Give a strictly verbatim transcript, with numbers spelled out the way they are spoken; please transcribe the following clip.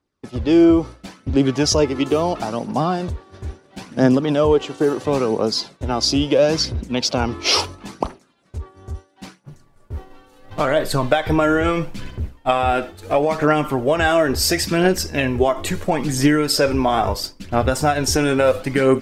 If you do, leave a dislike. If you don't, I don't mind. And let me know what your favorite photo was. And I'll see you guys next time. Alright, so I'm back in my room. Uh, I walked around for one hour and six minutes and walked two point zero seven miles. Now, if that's not incentive enough to go